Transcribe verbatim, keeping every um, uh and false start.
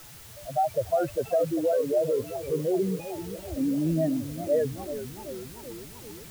about the first of February, weather permitting, and they have